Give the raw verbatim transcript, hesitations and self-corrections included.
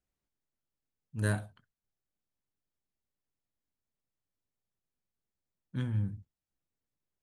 Dạ. Ừ.